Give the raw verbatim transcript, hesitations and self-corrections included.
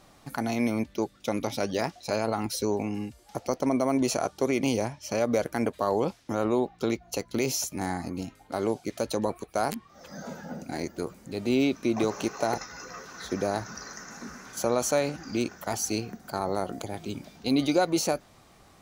Karena ini untuk contoh saja, saya langsung, atau teman-teman bisa atur ini ya, saya biarkan default, lalu klik checklist. Nah ini, lalu kita coba putar. Nah itu, jadi video kita sudah selesai dikasih color grading. Ini juga bisa